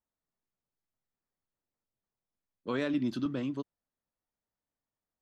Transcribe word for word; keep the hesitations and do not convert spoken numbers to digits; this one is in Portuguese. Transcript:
Oi, Aline, tudo bem?